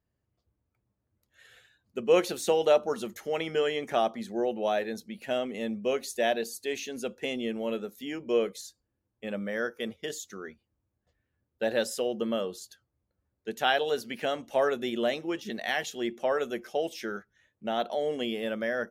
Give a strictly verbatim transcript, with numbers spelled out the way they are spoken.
The books have sold upwards of twenty million copies worldwide and has become, in book statisticians' opinion, one of the few books in American history that has sold the most. The title has become part of the language and actually part of the culture, not only in America.